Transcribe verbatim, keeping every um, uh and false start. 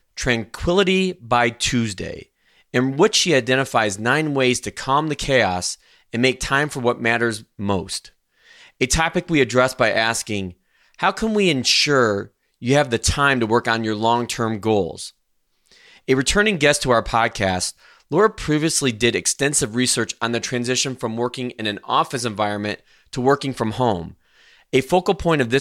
Tranquility by Tuesday, in which she identifies nine ways to calm the chaos and make time for what matters most. A topic we address by asking, how can we ensure you have the time to work on your long-term goals? A returning guest to our podcast, Laura previously did extensive research on the transition from working in an office environment to working from home. A focal point of this